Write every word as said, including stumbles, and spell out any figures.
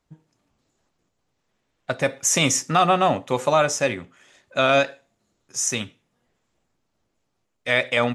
Até, sim, s- não, não, não, estou a falar a sério. Ah, sim, é, é um